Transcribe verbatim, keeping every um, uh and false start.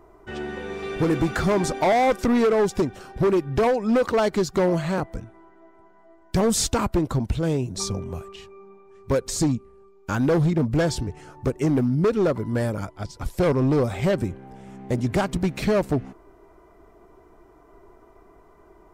When it becomes all three of those things, when it don't look like it's going to happen, don't stop and complain so much. But see, I know he done blessed me, but in the middle of it, man, I, I, I felt a little heavy. And you got to be careful